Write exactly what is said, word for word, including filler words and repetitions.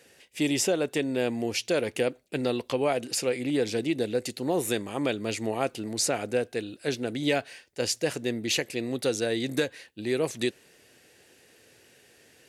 في رسالة مشتركة أن القواعد الإسرائيلية الجديدة التي تنظم عمل مجموعات المساعدات الأجنبية تستخدم بشكل متزايد لرفض